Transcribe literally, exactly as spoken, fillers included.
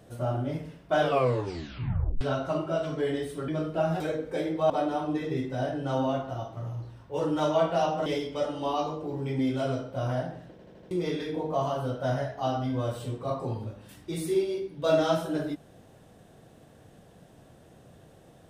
स्थान में पहला खम का जो बेड़ेश्वरी बनता है, कई बार नाम दे देता है नवा टापरा, और नवा टापरा यहीं पर माघ पूर्णिमा मेला लगता है। मेले को कहा जाता है आदिवासियों का कुंभ। इसी बनास नदी